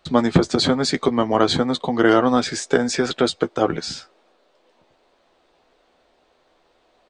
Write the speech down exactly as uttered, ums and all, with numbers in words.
Las manifestaciones y conmemoraciones congregaron asistencias respetables.